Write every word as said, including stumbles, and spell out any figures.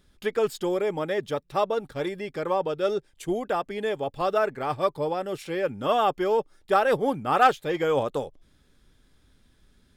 Electrical સ્ટોરે મને જથ્થાબંધ ખરીદી કરવા બદલ છૂટ આપીને વફાદાર ગ્રાહક હોવાનો શ્રેય ન આપ્યો ત્યારે હું નારાજ થઈ ગયો હતો.